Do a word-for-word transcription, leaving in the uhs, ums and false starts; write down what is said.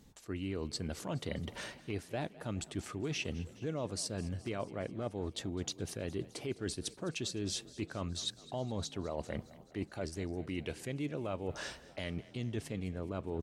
for yields in the front end. If that comes to fruition, then all of a sudden the outright level to which the Fed tapers its purchases becomes almost irrelevant, because they will be defending a level, and in defending the level,